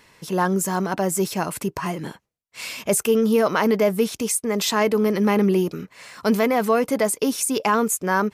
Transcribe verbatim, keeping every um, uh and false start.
langsam aber sicher auf die Palme. Es ging hier um eine der wichtigsten Entscheidungen in meinem Leben, und wenn er wollte, dass ich sie ernst nahm,